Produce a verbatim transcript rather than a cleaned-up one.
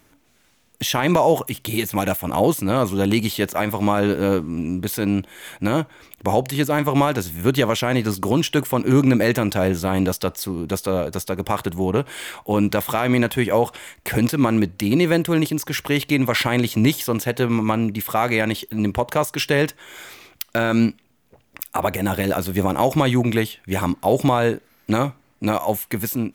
scheinbar auch, ich gehe jetzt mal davon aus, ne, also da lege ich jetzt einfach mal äh, ein bisschen, ne, behaupte ich jetzt einfach mal, das wird ja wahrscheinlich das Grundstück von irgendeinem Elternteil sein, das dazu, das da, das da gepachtet wurde. Und da frage ich mich natürlich auch, könnte man mit denen eventuell nicht ins Gespräch gehen? Wahrscheinlich nicht, sonst hätte man die Frage ja nicht in den Podcast gestellt. Ähm, aber generell, also wir waren auch mal jugendlich, wir haben auch mal, ne, ne, auf gewissen